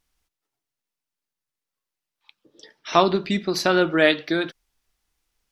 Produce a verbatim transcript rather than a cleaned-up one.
How do people celebrate Good